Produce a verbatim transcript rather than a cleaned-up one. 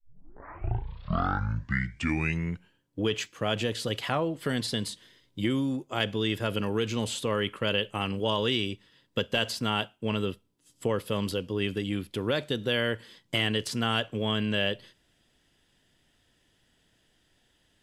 be doing which projects, like how, for instance, you, I believe, have an original story credit on Wall-E, but that's not one of the four films I believe that you've directed there, and it's not one that